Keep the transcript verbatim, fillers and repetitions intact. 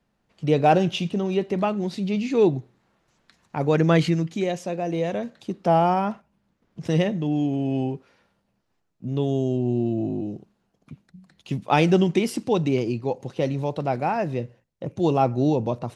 Queria garantir que não ia ter bagunça em dia de jogo. Agora imagino que essa galera que tá, né, no... no... que ainda não tem esse poder, igual, porque ali em Volta da Gávea é, pô, Lagoa, Botafogo,